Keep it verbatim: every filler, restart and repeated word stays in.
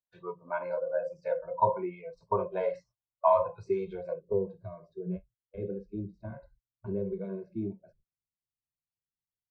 group and many other residents there for a couple of years to put in place all the procedures and protocols to enable the scheme to start. And then we got in the scheme